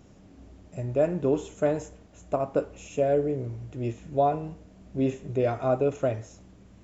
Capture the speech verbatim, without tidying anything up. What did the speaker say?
and then those friends started sharing with one with their other friends